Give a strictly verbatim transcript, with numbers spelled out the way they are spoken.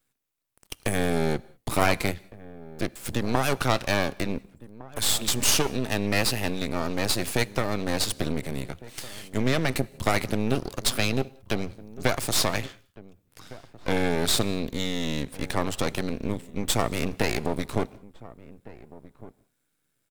øh, brække. Det, fordi Mario Kart er en ligesom summen af en masse handlinger, og en masse effekter og en masse spilmekanikker. Jo mere man kan brække dem ned og træne dem hver for sig, øh, sådan i, i Counter-Strike, jamen nu, nu tager vi en dag, hvor vi kun